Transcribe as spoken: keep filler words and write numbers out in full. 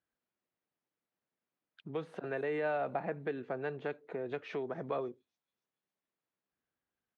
بص انا ليا بحب الفنان جاك جاك شو، بحبه قوي.